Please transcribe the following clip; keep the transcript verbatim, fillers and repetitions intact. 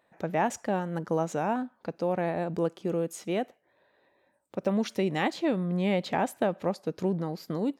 повязка на глаза, которая блокирует свет, потому что иначе мне часто просто трудно уснуть,